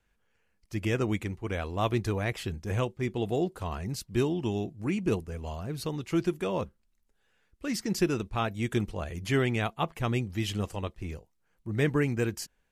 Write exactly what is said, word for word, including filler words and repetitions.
Together we can put our love into action to help people of all kinds build or rebuild their lives on the truth of God. Please consider the part you can play during our upcoming Vision-a-thon appeal, remembering that it's